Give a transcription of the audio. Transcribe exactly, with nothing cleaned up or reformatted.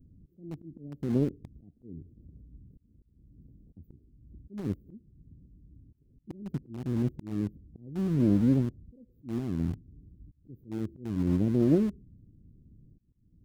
Estamos en pedazo de papel. Así. Como este. Y vamos a tomarlo más o menos a una medida aproximada, que se mete la medida de un